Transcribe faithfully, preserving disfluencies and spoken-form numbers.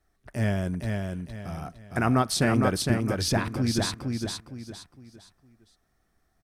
And and uh, and I'm not saying that it's exactly exactly this.